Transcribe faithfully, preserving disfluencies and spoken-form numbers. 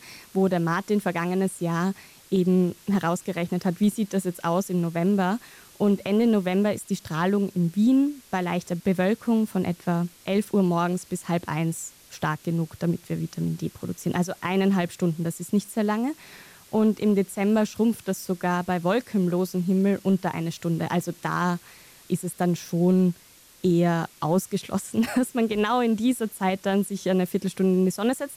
wo der Martin vergangenes Jahr eben herausgerechnet hat, wie sieht das jetzt aus im November. Und Ende November ist die Strahlung in Wien bei leichter Bewölkung von etwa elf Uhr morgens bis halb eins stark genug, damit wir Vitamin D produzieren. Also eineinhalb Stunden, das ist nicht sehr lange. Und im Dezember schrumpft das sogar bei wolkenlosem Himmel unter eine Stunde. Also da ist es dann schon eher ausgeschlossen, dass man genau in dieser Zeit dann sich eine Viertelstunde in die Sonne setzt.